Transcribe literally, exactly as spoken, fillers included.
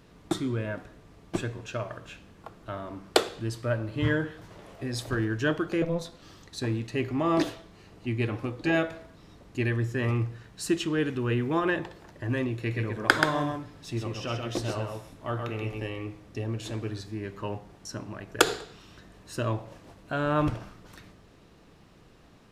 two amp trickle charge. Um, this button here is for your jumper cables. So you take them off, you get them hooked up, get everything situated the way you want it, and then you kick it over to on, so you don't shock yourself, arc anything, damage somebody's vehicle, something like that. So, um,